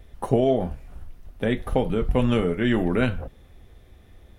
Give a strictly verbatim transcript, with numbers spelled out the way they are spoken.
K. De kodde på nøre jorde.